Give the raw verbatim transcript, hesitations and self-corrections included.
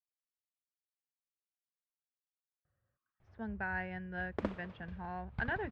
Swung by in the convention hall. Another